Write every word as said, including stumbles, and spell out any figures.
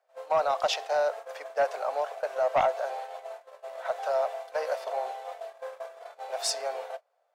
ما ناقشتها في بداية الأمر إلا بعد أن حتى لا يأثرون نفسيا